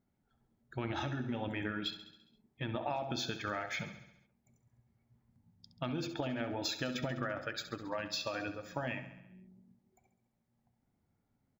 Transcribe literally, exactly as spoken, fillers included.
going one hundred millimeters in the opposite direction. On this plane, I will sketch my graphics for the right side of the frame.